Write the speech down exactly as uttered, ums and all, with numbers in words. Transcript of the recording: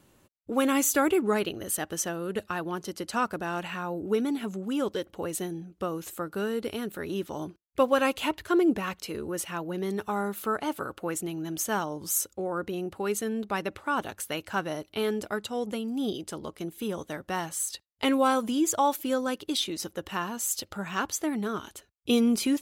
When I started writing this episode, I wanted to talk about how women have wielded poison, both for good and for evil. But what I kept coming back to was how women are forever poisoning themselves, or being poisoned by the products they covet and are told they need to look and feel their best. And while these all feel like issues of the past, perhaps they're not. In two